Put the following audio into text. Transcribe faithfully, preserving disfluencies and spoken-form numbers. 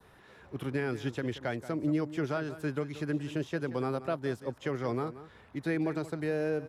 utrudniając życia mieszkańcom i nie obciążając tej drogi siedemdziesiąt siedem, bo ona naprawdę jest obciążona i tutaj można sobie